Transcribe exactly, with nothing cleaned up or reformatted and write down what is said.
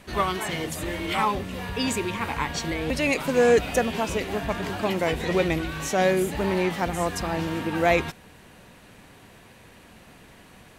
Granted how easy we have it actually. We're doing it for the Democratic Republic of Congo, for the women, so women who've had a hard time and who've been raped.